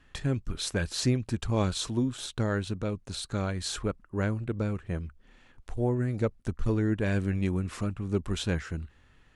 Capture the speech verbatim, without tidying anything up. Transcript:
Tempest that seemed to toss loose stars about the sky swept round about him, pouring up the pillared avenue in front of the procession.